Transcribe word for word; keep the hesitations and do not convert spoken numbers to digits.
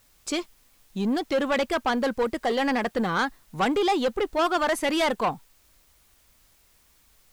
ச்சே, இன்னும் தெருவடைக்க பந்தல் போட்டு கல்யாணம் நடத்துனா வண்டில எப்படி போக வர சரியா இருக்கும்?